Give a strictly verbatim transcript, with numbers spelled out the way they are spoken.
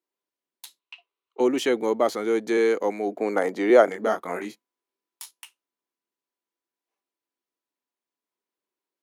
Olúṣẹ́gun Ọbásanjọ́ jẹ́ ọmọ ogun Nàìjíríà nígbà kan rí.